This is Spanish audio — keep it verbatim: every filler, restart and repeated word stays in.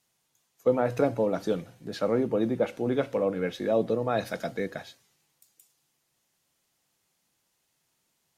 Fue maestra en Población, Desarrollo y Políticas Públicas por la Universidad Autónoma de Zacatecas.